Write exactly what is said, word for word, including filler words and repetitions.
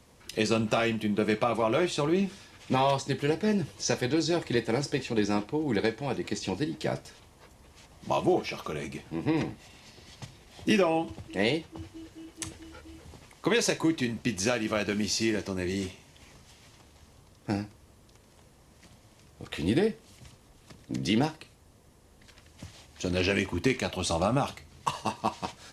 Et Sondheim, tu ne devais pas avoir l'œil sur lui? Non, ce n'est plus la peine. Ça fait deux heures qu'il est à l'inspection des impôts où il répond à des questions délicates. Bravo, cher collègue. Mm-hmm. Dis donc. Eh? Combien ça coûte une pizza livrée à domicile, à ton avis? Hein? Aucune idée. dix marques. Ça n'a jamais coûté quatre cent vingt marques.